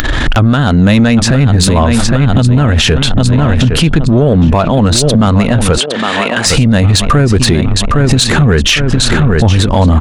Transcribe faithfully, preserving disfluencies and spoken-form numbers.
A man may maintain his love and nourish it, and keep it warm by honest manly effort, as he may his probity, his courage, or his honor.